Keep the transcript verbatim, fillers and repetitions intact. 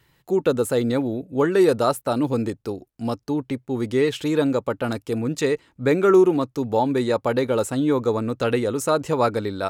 ಕೂಟದ ಸೈನ್ಯವು ಒಳ್ಳೆಯ ದಾಸ್ತಾನು ಹೊಂದಿತ್ತು ಮತ್ತು ಟಿಪ್ಪುವಿಗೆ ಶ್ರೀರಂಗಪಟ್ಟಣಕ್ಕೆ ಮುಂಚೆ ಬೆಂಗಳೂರು ಮತ್ತು ಬಾಂಬೆಯ ಪಡೆಗಳ ಸಂಯೋಗವನ್ನು ತಡೆಯಲು ಸಾಧ್ಯವಾಗಲಿಲ್ಲ.